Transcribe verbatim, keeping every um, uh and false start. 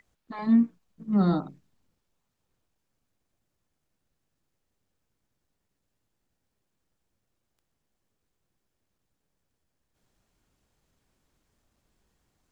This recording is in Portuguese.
Hum, hum.